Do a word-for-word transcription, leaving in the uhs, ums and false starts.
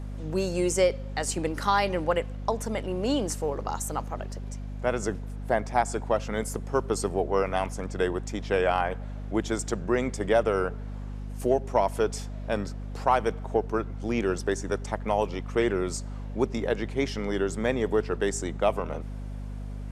we use it as humankind and what it ultimately means for all of us and our productivity? That is a fantastic question. It's the purpose of what we're announcing today with Teach A I, which is to bring together for-profit and private corporate leaders, basically the technology creators, with the education leaders, many of which are basically government.